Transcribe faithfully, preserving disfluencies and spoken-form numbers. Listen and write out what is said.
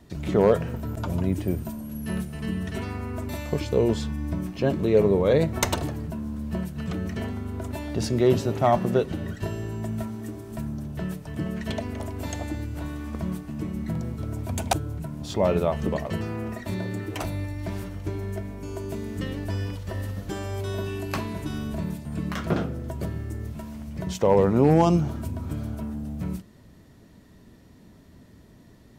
Secure it. We'll need to push those gently out of the way. Disengage the top of it. Slide it off the bottom. Install our new one.